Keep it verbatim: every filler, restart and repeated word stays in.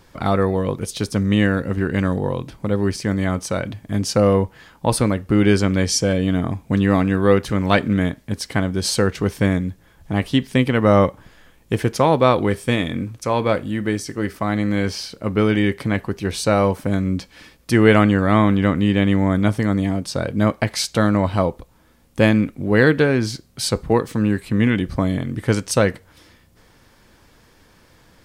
outer world. It's just a mirror of your inner world, whatever we see on the outside. And so also in like Buddhism, they say, you know, when you're on your road to enlightenment, it's kind of this search within. And I keep thinking about, if it's all about within, it's all about you basically finding this ability to connect with yourself and do it on your own. You don't need anyone, nothing on the outside, no external help. Then where does support from your community play in? Because it's like,